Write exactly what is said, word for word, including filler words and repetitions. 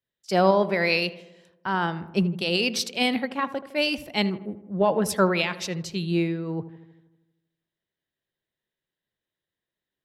still very um, engaged in her Catholic faith? And what was her reaction to you